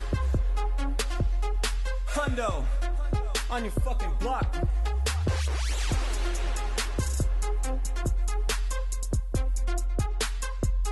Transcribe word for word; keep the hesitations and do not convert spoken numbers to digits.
Hundo on your fucking block.